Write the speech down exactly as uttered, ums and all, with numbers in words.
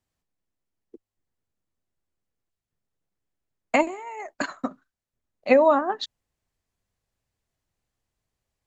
É, eu acho.